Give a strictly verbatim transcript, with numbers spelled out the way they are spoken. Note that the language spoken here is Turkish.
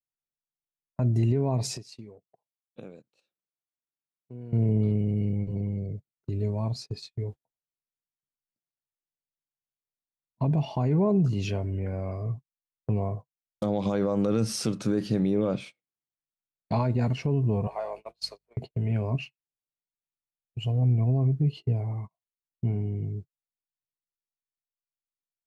Ha, dili var sesi yok. Evet. Hmm, dili var sesi yok. Abi hayvan diyeceğim ya. Buna. Ama hayvanların sırtı ve kemiği var. Aa, gerçi o da doğru. Hayvanların sırtı ve kemiği var. O zaman ne olabilir ki ya? Hmm.